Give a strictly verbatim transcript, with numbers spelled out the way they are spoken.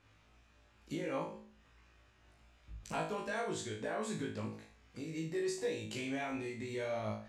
You know, I thought that was good. That was a good dunk. He, he did his thing. He came out in the, the uh,